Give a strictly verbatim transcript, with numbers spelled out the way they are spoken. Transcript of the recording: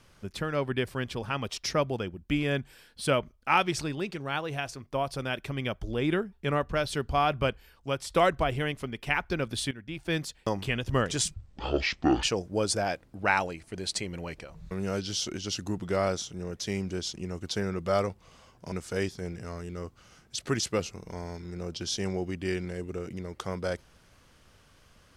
the turnover differential, how much trouble they would be in. So obviously Lincoln Riley has some thoughts on that coming up later in our presser pod, but let's start by hearing from the captain of the Sooner defense, um, Kenneth Murray. Just how special was that rally for this team in Waco? I mean, you know, it's just it's just a group of guys, you know, a team just, you know, continuing to battle on the faith, and, uh, you know, it's pretty special, um, you know, just seeing what we did and able to, you know, come back.